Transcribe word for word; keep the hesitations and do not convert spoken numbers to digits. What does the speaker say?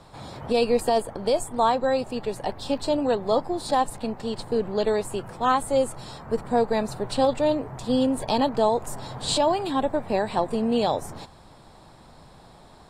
Yeager says this library features a kitchen where local chefs can teach food literacy classes with programs for children, teens, and adults showing how to prepare healthy meals.